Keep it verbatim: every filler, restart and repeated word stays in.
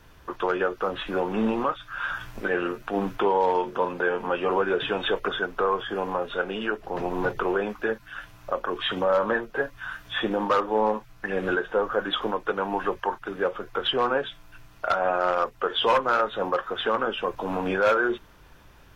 Puerto Vallarta han sido mínimas. El punto donde mayor variación se ha presentado ha sido en Manzanillo, con un metro veinte aproximadamente. Sin embargo, en el estado de Jalisco no tenemos reportes de afectaciones a personas, a embarcaciones o a comunidades